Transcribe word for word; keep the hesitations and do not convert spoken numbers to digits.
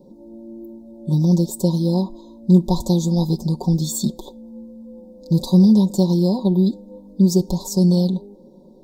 Le monde extérieur, nous le partageons avec nos condisciples. Notre monde intérieur, lui, nous est personnel.